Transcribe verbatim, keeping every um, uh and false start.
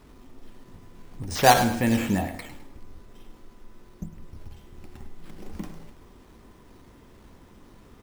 with a satin finish neck.